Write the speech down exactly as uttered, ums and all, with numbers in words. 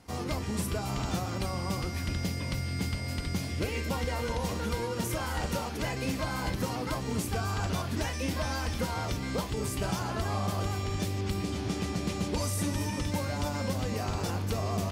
A kapusztának itt magyarok szálltak, nekivágtak a pusztának, nekivágtak a pusztának. Hosszú út porában jártak.